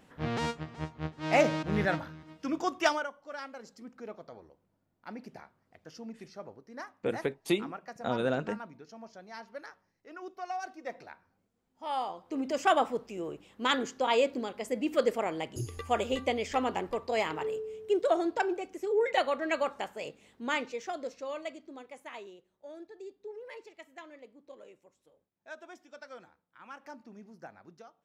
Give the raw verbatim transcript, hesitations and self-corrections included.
এই মুনিরার মা, তুমি কোনটি আমার অক্ষরে আন্ডার এস্টিমেট কইরা কথা বলো? আমি কি তা একটা সমিতির সভাপতি না? আমার কাছে নানাবিধ সমস্যা নিয়ে আসবে না, এনে উত্তলাও আর কি দেখলা? হ, তুমি তো সভাপতি হই, মানুষ তো আয়ে তোমার কাছে বিপদে পড়ার লাগি পরে হেইতানের সমাধান করতে হয় আমারে। কিন্তু এখন তো আমি দেখতেছি উল্টা ঘটনা ঘটতেছে, মানুষের সদস্য হওয়ার লাগি তোমার কাছে আয়ে, অন তো তুমি মানুষের কাছে যাওয়ার লাগি উতল হয়ে পড়ছো। এত বেশি কথা কও না, আমার কাম তুমি বুঝদা না, বুঝছো?